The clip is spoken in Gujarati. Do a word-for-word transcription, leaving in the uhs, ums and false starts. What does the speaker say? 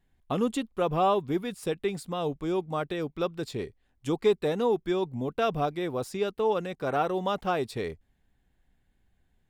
અનુચિત પ્રભાવ વિવિધ સેટિંગ્સમાં ઉપયોગ માટે ઉપલબ્ધ છે, જો કે તેનો ઉપયોગ મોટા ભાગે વસિયતો અને કરારોમાં થાય છે.